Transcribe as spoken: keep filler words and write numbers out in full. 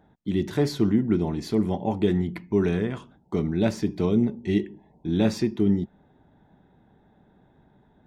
Il est très soluble dans les solvants organiques polaires comme l'acétone et l'acétonite.